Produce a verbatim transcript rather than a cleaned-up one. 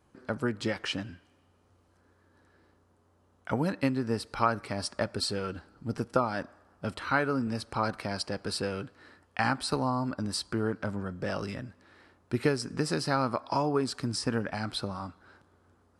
of rejection. I went into this podcast episode with the thought of titling this podcast episode Absalom and the Spirit of Rebellion, because this is how I've always considered Absalom.